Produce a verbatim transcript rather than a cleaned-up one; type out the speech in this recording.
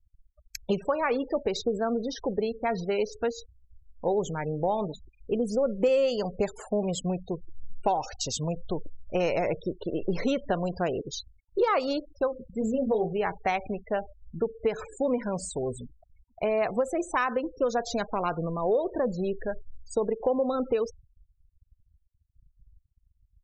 E foi aí que eu, pesquisando, descobri que as vespas, ou os marimbondos, eles odeiam perfumes muito fortes, muito, é, que, que irrita muito a eles. E aí que eu desenvolvi a técnica do perfume rançoso. É, vocês sabem que eu já tinha falado numa outra dica sobre como manter o